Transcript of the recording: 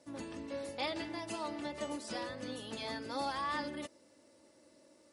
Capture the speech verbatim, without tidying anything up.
Än en gång möter hon sanningen och aldrig